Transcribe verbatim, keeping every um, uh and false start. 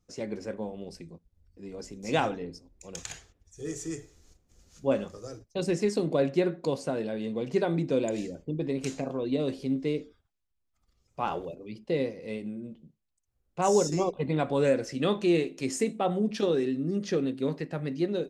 hacía crecer como músico. Digo, es innegable eso, ¿o no? Sí, sí. Bueno, total. Entonces eso en cualquier cosa de la vida, en cualquier ámbito de la vida, siempre tenés que estar rodeado de gente power, ¿viste? En power sí. No que tenga poder, sino que, que sepa mucho del nicho en el que vos te estás metiendo